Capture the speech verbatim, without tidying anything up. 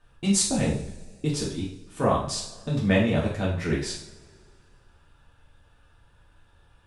in Spain, Italy, France, and many other countries.